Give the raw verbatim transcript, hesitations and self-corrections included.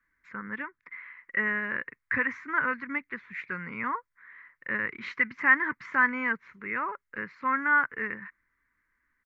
sanırım. Ee, karısını öldürmekle suçlanıyor. Ee, işte bir tane hapishaneye atılıyor. Ee, sonra e,